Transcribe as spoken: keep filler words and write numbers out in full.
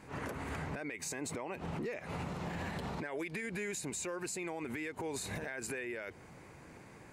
That makes sense, don't it? Yeah. Now we do do some servicing on the vehicles as they uh,